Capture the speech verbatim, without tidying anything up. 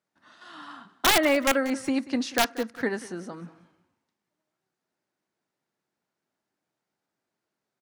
Unable to receive constructive criticism.